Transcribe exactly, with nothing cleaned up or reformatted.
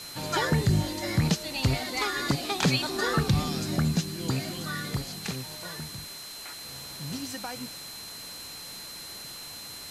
Diese beiden